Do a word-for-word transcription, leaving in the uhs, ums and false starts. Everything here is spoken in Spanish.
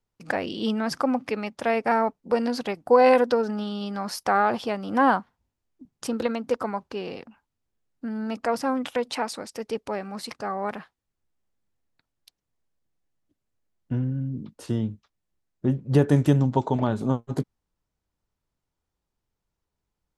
y no es como que me traiga buenos recuerdos, ni nostalgia, ni nada. Simplemente como que me causa un rechazo este tipo de música ahora. Mm, sí, eh, ya te entiendo un poco más. No te